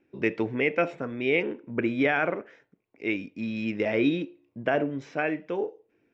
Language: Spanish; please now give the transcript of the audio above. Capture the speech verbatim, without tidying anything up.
de tus metas también, brillar eh, y de ahí dar un salto